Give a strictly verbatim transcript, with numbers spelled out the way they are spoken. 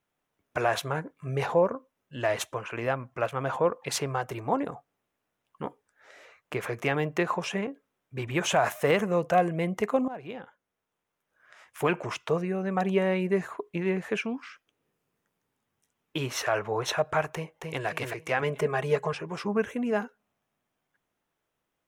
plasma mejor, la esponsalidad plasma mejor ese matrimonio, ¿no? Que efectivamente José vivió sacerdotalmente con María. Fue el custodio de María y de, y de Jesús, y salvó esa parte en la que efectivamente María conservó su virginidad.